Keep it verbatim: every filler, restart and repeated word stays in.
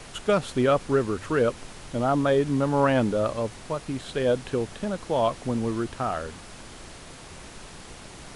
discussed the upriver trip, and I made memoranda of what he said till ten o'clock when we retired.